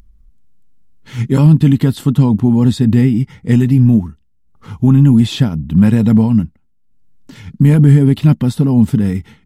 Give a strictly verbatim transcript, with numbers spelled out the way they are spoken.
Jag har inte lyckats få tag på vare sig dig eller din mor. Hon är nog i Tchad med Rädda Barnen. Men jag behöver knappast tala om för dig